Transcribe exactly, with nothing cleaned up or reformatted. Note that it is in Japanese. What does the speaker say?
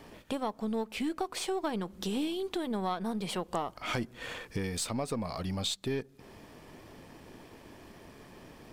ではこの嗅覚障害の原因というのは何でしょうか。はい、えー、様々ありまして、